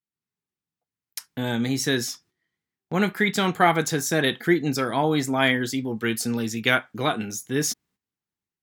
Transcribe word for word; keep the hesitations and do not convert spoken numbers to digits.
Um, he says, one of Crete's own prophets has said it, Cretans are always liars, evil brutes, and lazy gut- gluttons. This